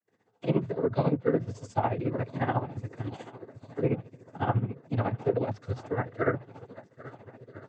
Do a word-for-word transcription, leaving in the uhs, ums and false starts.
things that we're going through as a society right now. Um, you know, I played the West Coast director.